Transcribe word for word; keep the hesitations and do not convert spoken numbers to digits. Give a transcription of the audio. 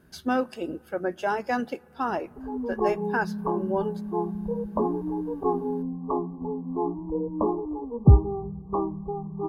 Smoking from a gigantic pipe that they passed from one to